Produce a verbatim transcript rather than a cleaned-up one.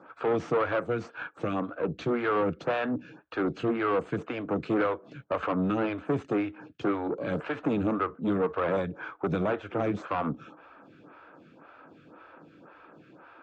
Full store heifers from two euro ten to three euro fifteen per kilo, or from nine fifty to uh, fifteen hundred euro per head, with the lighter types from